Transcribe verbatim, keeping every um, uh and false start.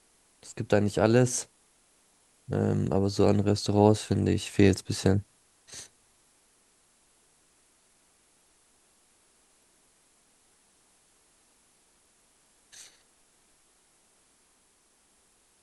Es gibt da nicht alles, ähm, aber so an Restaurants finde ich, fehlt es bisschen.